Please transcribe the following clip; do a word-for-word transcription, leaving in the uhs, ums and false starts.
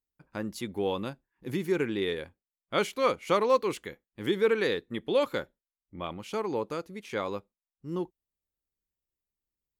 Антигона, Виверлея. «А что, Шарлотушка, Виверлея неплохо?» Мама Шарлотта отвечала: «Ну,